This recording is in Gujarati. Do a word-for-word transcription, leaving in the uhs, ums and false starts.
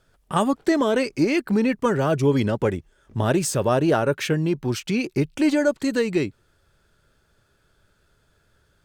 આ વખતે મારે એક મિનિટ પણ રાહ જોવી ન પડી. મારી સવારી આરક્ષણની પુષ્ટિ એટલી ઝડપથી થઈ ગઈ!